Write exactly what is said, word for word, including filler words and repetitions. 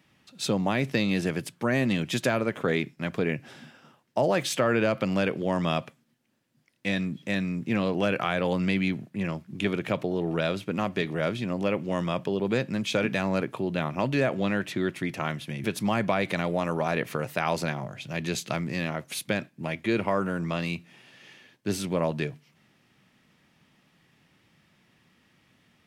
So my thing is if it's brand new, just out of the crate, and I put it in, I'll like start it up and let it warm up and, and, you know, let it idle and maybe, you know, give it a couple little revs, but not big revs, you know, let it warm up a little bit and then shut it down and let it cool down. I'll do that one or two or three times maybe. If it's my bike and I want to ride it for a thousand hours and I just, I'm, you know, I've spent my good hard earned money, this is what I'll do.